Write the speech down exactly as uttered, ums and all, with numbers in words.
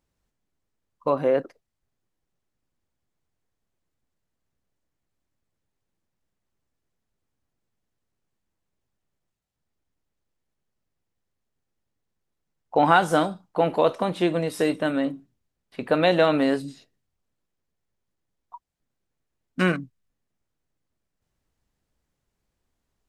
Correto. Com razão. Concordo contigo nisso aí também. Fica melhor mesmo. Hum,